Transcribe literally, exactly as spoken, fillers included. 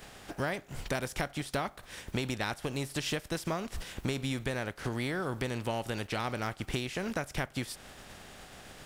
right? That has kept you stuck. Maybe that's what needs to shift this month. Maybe you've been at a career or been involved in a job and occupation that's kept you